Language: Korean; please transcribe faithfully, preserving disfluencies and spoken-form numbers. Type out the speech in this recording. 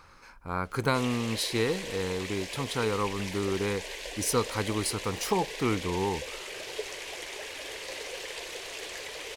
아, 그 당시에 에, 우리 청취자 여러분들의 있어 가지고 있었던 추억들도